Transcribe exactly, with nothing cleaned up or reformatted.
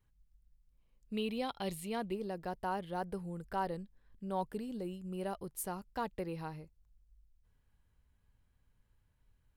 ਮੇਰੀਆਂ ਅਰਜ਼ੀਆਂ ਦੇ ਲਗਾਤਾਰ ਰੱਦ ਹੋਣ ਕਾਰਨ ਨੌਕਰੀ ਲਈ ਮੇਰਾ ਉਤਸ਼ਾਹ ਘਟ ਰਿਹਾ ਹੈ।